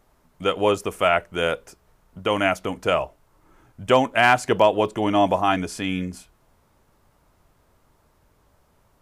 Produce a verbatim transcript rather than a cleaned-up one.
that was the fact that don't ask, don't tell. Don't ask about what's going on behind the scenes.